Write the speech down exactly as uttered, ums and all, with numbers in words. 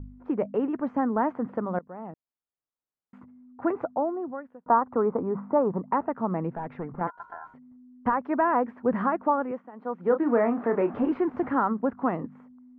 fifty to eighty percent less than similar brands. Quince only works with factories that use safe and ethical manufacturing practices. Pack your bags with high-quality essentials you'll be wearing for vacations to come with Quince.